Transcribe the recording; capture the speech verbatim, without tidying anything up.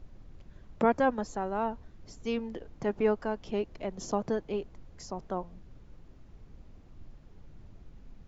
Prata Masala Steamed Tapioca Cake and Salted Egg Sotong